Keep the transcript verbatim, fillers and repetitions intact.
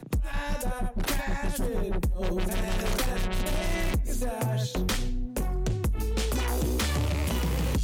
Rather crash with no hands and make a dash.